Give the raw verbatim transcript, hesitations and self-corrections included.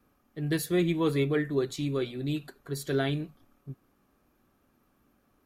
In this way he was able to achieve a unique crystalline